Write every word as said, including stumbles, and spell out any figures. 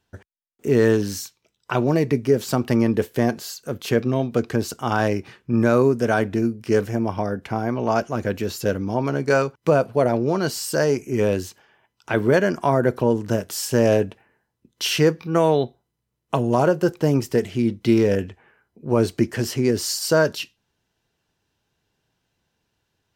is I wanted to give something in defense of Chibnall because I know that I do give him a hard time a lot, like I just said a moment ago. But what I want to say is I read an article that said Chibnall, a lot of the things that he did was because he is such